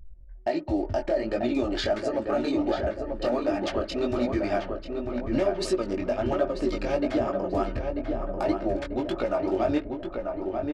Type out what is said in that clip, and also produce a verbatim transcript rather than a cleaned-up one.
ariko atarenga miliyoni eshanu z'amafaranga y'u Rwanda cyangwa agahanishwa kimwe muri ibyo bihano. Naho gusebanya bidahanwa n'amategeko ahana ibyaha mu Rwanda, ariko gutukana mu ruhame gutukana mu ruhame